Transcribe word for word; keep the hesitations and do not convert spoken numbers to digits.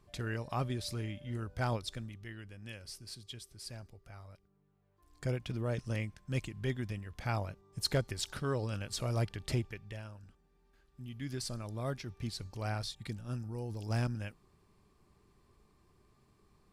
material. Obviously your pallette's going to be bigger than this. This is just the sample palette. Cut it to the right length, make it bigger than your palette. It's got this curl in it, so I like to tape it down. When you do this on a larger piece of glass, you can unroll the laminate.